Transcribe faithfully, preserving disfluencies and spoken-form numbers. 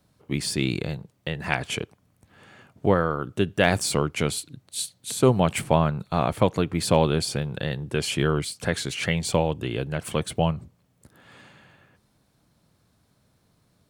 we see in, in Hatchet, where the deaths are just so much fun. Uh, I felt like we saw this in, in this year's Texas Chainsaw, the uh, Netflix one.